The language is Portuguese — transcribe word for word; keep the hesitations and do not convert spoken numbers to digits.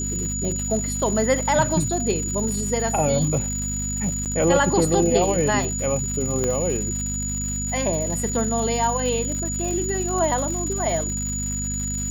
Ele meio que conquistou, mas ele, ela gostou dele, vamos dizer assim. Caramba. Ela, ela gostou dele, vai. Ela se tornou leal a ele. É, ela se tornou leal a ele porque ele ganhou ela no duelo.